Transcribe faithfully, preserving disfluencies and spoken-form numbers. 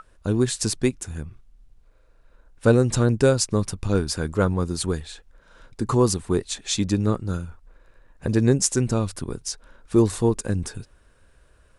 I wished to speak to him. Valentine durst not oppose her grandmother's wish, the cause of which she did not know, and an instant afterwards Villefort entered.